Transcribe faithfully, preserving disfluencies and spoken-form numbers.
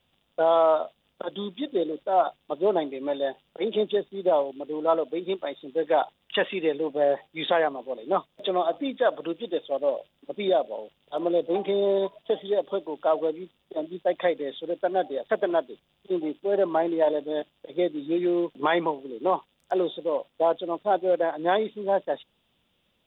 ဒါအတူပြစ်တယ်လို့တာမပြောနိုင်ပေမဲ့လည်းဘိန်းချင်းချက်စီးတာကိုမလိုလားလို့ဘိန်းချင်းပိုင်ရှင်ဘက်ကချက်စီးတယ်လို့ပဲယူဆရမှာပေါ့လေနော်ကျွန်တော်အတိအကျဘယ်လိုပြစ်တယ်ဆိုတော့မသိရပါဘူးဒါမှလည်းဘိန်းချင်းချက်စီးတဲ့အဖွဲ့ကိုကောက်ွယ်ပြီးပြန်ပြီးတိုက်ခိုက်တယ်ဆိုတော့တနတ်တွေဆက်တနတ်တွေဒီကွဲတဲ့မိုင်းတွေကလည်းပဲတကယ်ဒီရိုးရိုးမိုင်းမဟုတ်ဘူးလေနော်အဲ့လိုဆိုတော့ဒါကျွန်တော်ဖတ်ပြောတဲ့အများကြီးစဉ်းစားချက်